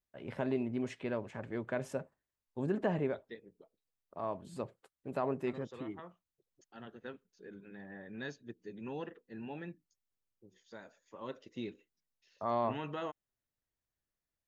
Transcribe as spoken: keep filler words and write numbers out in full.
يخلي ان دي مشكله ومش عارف ايه وكارثه، وفضلت اهري بقى. تقلب بقى. اه بالظبط. انت عملت ايه؟ انا كانت في ايه؟ بصراحه انا كتبت ان الناس بتجنور المومنت في في اوقات كتير. اه. المومنت بقى